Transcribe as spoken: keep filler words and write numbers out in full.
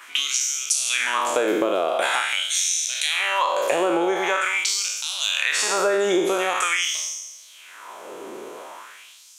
tour si byl docela zajímavá. Tady vypadá. Tak kámo, hele, mohl bych udělat room tour, ale ještě to tady není úplně hotový.